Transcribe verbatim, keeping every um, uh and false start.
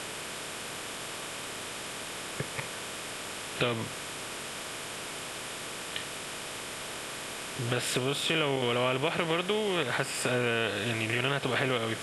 طب بس بصي، لو لو على البحر برضو حاسس آه، يعني اليونان هتبقى حلوة قوي.